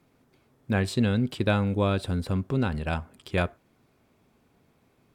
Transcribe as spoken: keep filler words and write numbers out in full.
날씨는 기상과 전선뿐 아니라 기압,